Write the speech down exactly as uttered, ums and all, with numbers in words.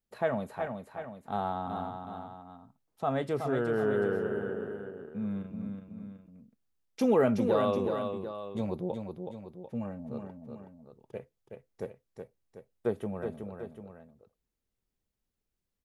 太容易猜，太容易猜，太容易猜啊！范围就是嗯嗯嗯，中国人比较中国人比较用的多，用的多，用的多，中国人用的多，中国人用的多，对对对对对对，中国人中国人中国人用的多。